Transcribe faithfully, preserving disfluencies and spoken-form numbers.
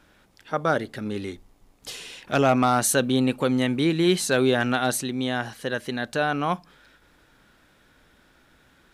Habari kamili. Alama sabini kwa mia mbili sawia na asilimia thelathini na tano